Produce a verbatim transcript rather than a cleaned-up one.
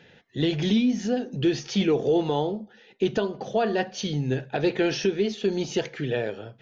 L'église, de style roman, est en croix latine avec un chevet semi-circulaire.